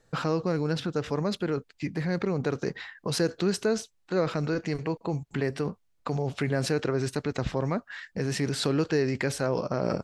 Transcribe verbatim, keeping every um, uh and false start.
trabajado con algunas plataformas, pero qui- déjame preguntarte, o sea, ¿tú estás trabajando de tiempo completo como freelancer a través de esta plataforma? Es decir, ¿solo te dedicas a, a